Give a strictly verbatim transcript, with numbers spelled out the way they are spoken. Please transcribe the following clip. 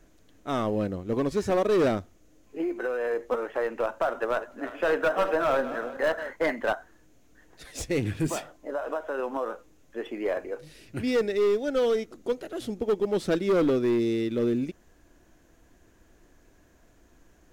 Ah, bueno. ¿Lo conocés a Barreda? Sí, pero eh, ya hay en todas partes. Va, ya en todas partes no, entra. entra. Sí. Bueno, basta de humor presidiario. Bien, eh, bueno, y contanos un poco cómo salió lo de lo del